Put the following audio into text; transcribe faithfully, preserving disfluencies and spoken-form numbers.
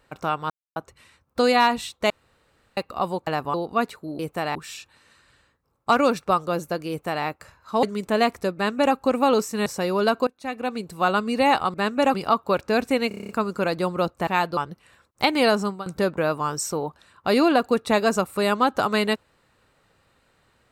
tartalmat. Tojás, tejek, avokádó vagy hú ételek. A rostban gazdag ételek. Ha úgy, mint a legtöbb ember, akkor valószínűleg a jól lakottságra, mint valamire, a ember, ami akkor történik, amikor a gyomrot van. Ennél azonban többről van szó. A jól lakottság az a folyamat, amelynek